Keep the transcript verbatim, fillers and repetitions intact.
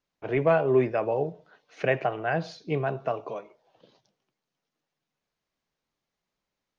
Arriba l'ull de bou, fred al nas i manta al coll.